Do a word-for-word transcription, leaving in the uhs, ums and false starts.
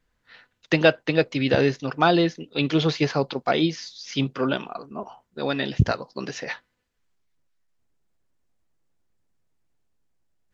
tenga, tenga actividades normales, o incluso si es a otro país, sin problemas, ¿no? O en el estado, donde sea.